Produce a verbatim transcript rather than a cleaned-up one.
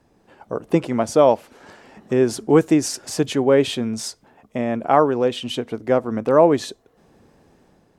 or thinking myself, is with these situations and our relationship to the government, they're always